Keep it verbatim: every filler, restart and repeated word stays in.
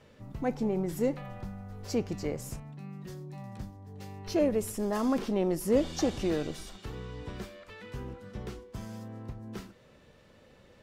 makinemizi çekeceğiz. Çevresinden makinemizi çekiyoruz.